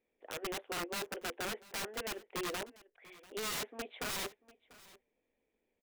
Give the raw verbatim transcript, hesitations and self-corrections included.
Amigos, por igual, porque todo es tan divertido y es muy chulo.